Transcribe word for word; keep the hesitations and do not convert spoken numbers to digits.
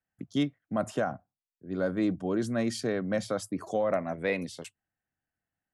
ματιά. Δηλαδή μπορείς να είσαι μέσα στη χώρα να δένεις, ας πούμε,